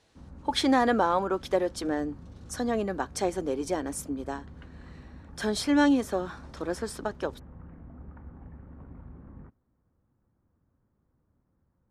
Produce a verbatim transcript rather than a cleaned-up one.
혹시나 하는 마음으로 기다렸지만 선영이는 막차에서 내리지 않았습니다. 전 실망해서 돌아설 수밖에 없...